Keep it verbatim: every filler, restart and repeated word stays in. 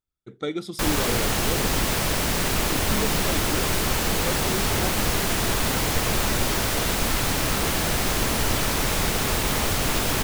Pega seu celular agora, o que você vai ver é basicamente